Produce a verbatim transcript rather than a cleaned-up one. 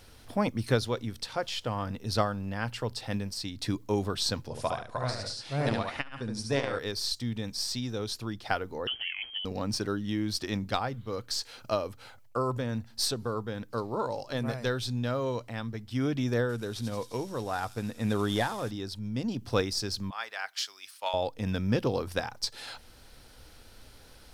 point, because what you've touched on is our natural tendency to oversimplify a process. Right, right. And what happens there is students see those three categories, the ones that are used in guidebooks of urban, suburban, or rural, and right. that there's no ambiguity there, there's no overlap, and, and the reality is many places might actually fall in the middle of that.